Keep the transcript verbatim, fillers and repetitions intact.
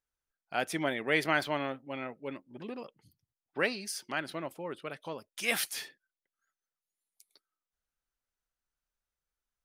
Uh, Team Money, raise minus one, one, one, one, raise minus one oh four is what I call a gift.